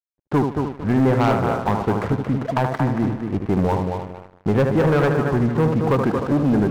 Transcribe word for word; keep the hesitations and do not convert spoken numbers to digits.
Tôt, vulnérable entre critique, accusé et témoin, mais j'affirmerai cette position qui, quoique trouble, ne me